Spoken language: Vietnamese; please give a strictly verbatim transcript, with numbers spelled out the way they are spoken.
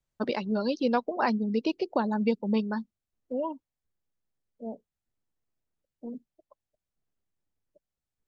mà bị ảnh hưởng ấy thì nó cũng ảnh hưởng đến cái kết quả làm việc của mình mà, đúng không? Ừ. Ừ.